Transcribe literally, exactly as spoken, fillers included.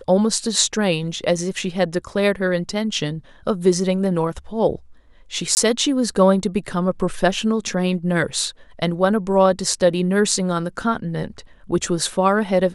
almost as strange as if she had declared her intention of visiting the North Pole. She said she was going to become a professional trained nurse and went abroad to study nursing on the continent, which was far ahead of